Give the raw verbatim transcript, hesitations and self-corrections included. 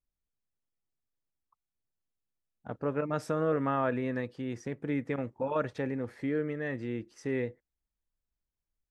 A programação normal ali, né? Que sempre tem um corte ali no filme, né? De que você